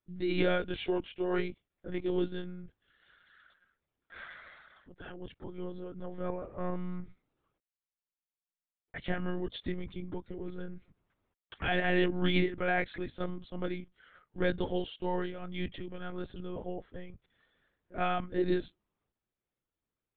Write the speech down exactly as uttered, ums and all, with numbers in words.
the uh, the short story. I think it was in what the hell? Which book it was? A novella. Um, I can't remember which Stephen King book it was in. I, I didn't read it, but actually, some somebody read the whole story on YouTube, and I listened to the whole thing. Um, it is